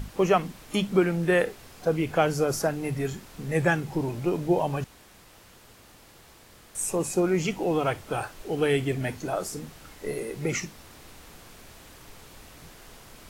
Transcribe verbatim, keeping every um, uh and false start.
Hocam ilk bölümde tabii Karzasen nedir, neden kuruldu bu amacı? Sosyolojik olarak da olaya girmek lazım. beş